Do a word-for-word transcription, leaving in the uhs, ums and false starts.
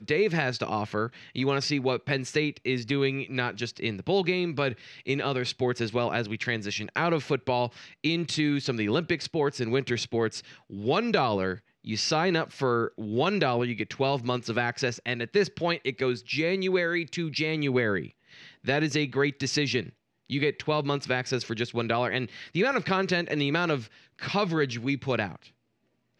Dave has to offer. You want to see what Penn State is doing, not just in the bowl game, but in other sports as well as we transition out of football into some of the Olympic sports and winter sports. one dollar. You sign up for one dollar. You get twelve months of access. And at this point, it goes January to January. That is a great decision. You get twelve months of access for just one dollar. And the amount of content and the amount of coverage we put out,